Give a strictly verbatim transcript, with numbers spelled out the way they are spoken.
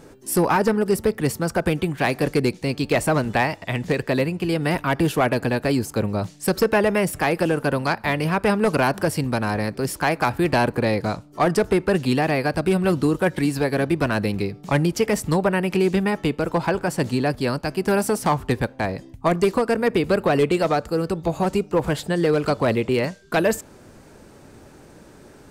सो so, आज हम लोग इस पे क्रिसमस का पेंटिंग ट्राई करके देखते हैं कि कैसा बनता है। एंड फिर कलरिंग के लिए मैं आर्टिस्ट वाटर कलर का यूज करूंगा। सबसे पहले मैं स्काई कलर करूंगा। एंड यहाँ पे हम लोग रात का सीन बना रहे हैं तो स्काई काफी डार्क रहेगा और जब पेपर गीला रहेगा तभी हम लोग दूर का ट्रीज वगैरह भी बना देंगे। और नीचे का स्नो बनाने के लिए भी मैं पेपर को हल्का सा गीला किया हूँ ताकि थोड़ा सा सॉफ्ट इफेक्ट आए। और देखो अगर मैं पेपर क्वालिटी का बात करूँ तो बहुत ही प्रोफेशनल लेवल का क्वालिटी है। कलर्स